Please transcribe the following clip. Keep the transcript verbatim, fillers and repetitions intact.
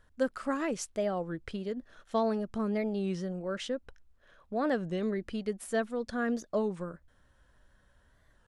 "The Christ," they all repeated, falling upon their knees in worship. One of them repeated several times over,